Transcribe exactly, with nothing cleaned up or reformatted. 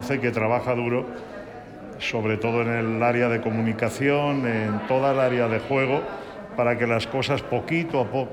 Que trabaja duro, sobre todo en el área de comunicación, en toda el área de juego, para que las cosas poquito a poco